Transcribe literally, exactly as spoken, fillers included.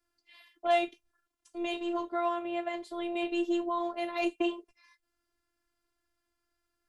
Like, maybe he'll grow on me eventually, maybe he won't. And I think